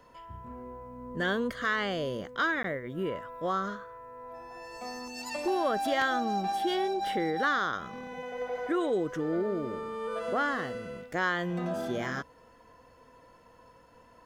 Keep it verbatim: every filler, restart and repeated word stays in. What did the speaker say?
能开二月花。过江千尺浪，入竹万竿斜。